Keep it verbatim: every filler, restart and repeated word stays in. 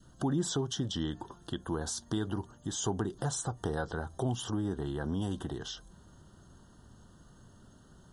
Por isso eu te digo que tu és Pedro, e sobre esta pedra construirei a minha igreja.